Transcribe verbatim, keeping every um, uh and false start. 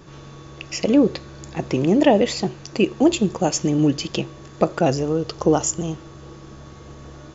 Салют, а ты мне нравишься, ты очень классные мультики показывают классные.